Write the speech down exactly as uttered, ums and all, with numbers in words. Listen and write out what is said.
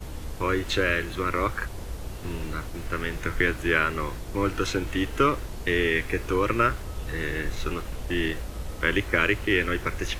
Poi c'è il Swan Rock, un appuntamento qui a Ziano molto sentito e che torna, e sono tutti belli carichi e noi partecipiamo